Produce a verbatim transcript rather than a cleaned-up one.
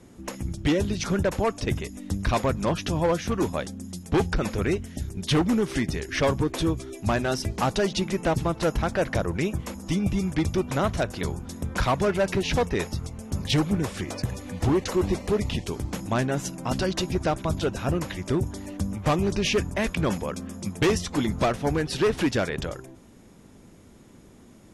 বিয়াল্লিশ ঘন্টা পর থেকে খাবার নষ্ট হওয়া শুরু হয়। পক্ষান্তরে যমুনা ফ্রিজে সর্বোচ্চ মাইনাস আঠাশ ডিগ্রি তাপমাত্রা থাকার কারণে তিন দিন বিদ্যুৎ না থাকলেও খাবার রাখে সতেজ। যমুনা ফ্রিজ বুয়েট কর্তৃক পরীক্ষিত, মাইনাস আঠাশ ডিগ্রি তাপমাত্রা ধারণকৃত, বাংলাদেশের এক নম্বর বেস্ট কুলিং পারফরমেন্স রেফ্রিজারেটর।